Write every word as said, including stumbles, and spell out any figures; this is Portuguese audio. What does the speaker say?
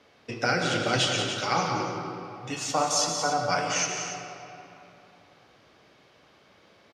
Metade de baixo de um carro? De face para baixo.